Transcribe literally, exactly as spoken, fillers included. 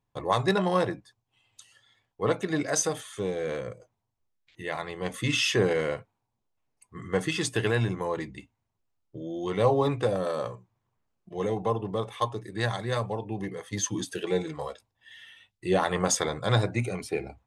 وعندنا موارد، ولكن للأسف آه، يعني ما فيش ما فيش استغلال للموارد دي. ولو انت ولو برضو البلد حطت ايديها عليها، برضو بيبقى في سوء استغلال للموارد. يعني مثلا انا هديك امثله.